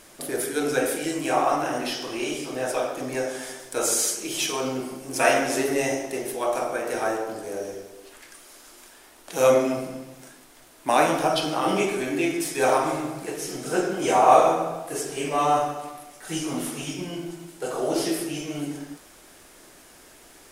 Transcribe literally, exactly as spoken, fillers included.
Wir führen seit vielen Jahren ein Gespräch und er sagte mir, dass ich schon in seinem Sinne den Vortrag heute halten werde. Ähm, Marion hat schon angekündigt, wir haben jetzt im dritten Jahr das Thema Krieg und Frieden, der große Frieden,